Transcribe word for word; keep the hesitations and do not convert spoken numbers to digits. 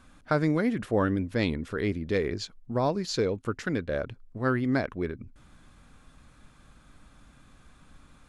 Having waited for him in vain for eighty days, Raleigh sailed for Trinidad, where he met Whiddon.